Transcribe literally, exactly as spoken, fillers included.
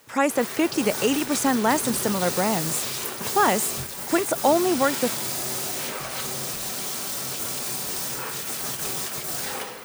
priced at fifty to eighty percent less than similar brands. Plus, Quince only works with